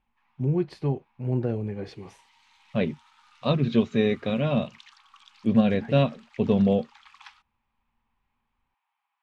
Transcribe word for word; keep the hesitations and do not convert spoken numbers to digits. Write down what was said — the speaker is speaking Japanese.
もう一度問題をお願いします。はい。ある女性から生まれはい。た子供